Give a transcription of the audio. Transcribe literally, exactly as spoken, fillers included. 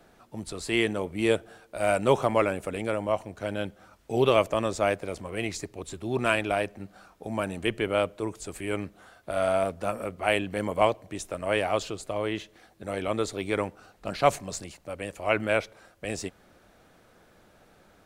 um zu sehen, ob wir äh, noch einmal eine Verlängerung machen können oder auf der anderen Seite, dass wir wenigstens die Prozeduren einleiten, um einen Wettbewerb durchzuführen, äh, da, weil wenn wir warten, bis der neue Ausschuss da ist, die neue Landesregierung, dann schaffen wir es nicht, weil vor allem erst, wenn sie